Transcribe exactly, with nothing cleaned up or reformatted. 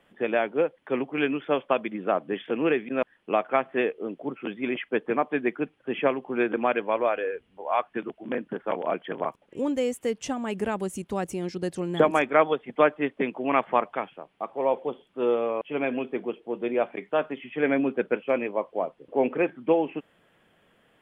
înțeleagă că lucrurile nu s-au stabilizat. Deci să nu revină la case în cursul zilei și peste noapte decât să-și ia lucrurile de mare valoare, acte, documente sau altceva. Unde este cea mai gravă situație în județul Neamț? Cea mai gravă situație este în comuna Farcașa. Acolo au fost uh, cele mai multe gospodării afectate și cele mai multe persoane evacuate. Concret, două sute